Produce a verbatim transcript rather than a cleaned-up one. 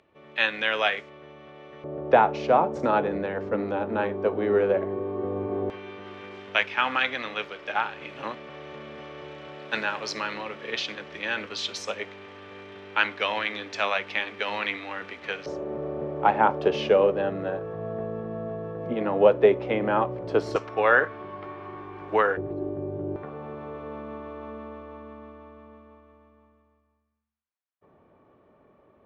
And they're like, that shot's not in there from that night that we were there. Like, how am I gonna live with that, you know? And that was my motivation at the end, was just like, I'm going until I can't go anymore, because I have to show them that, you know, what they came out to support worked.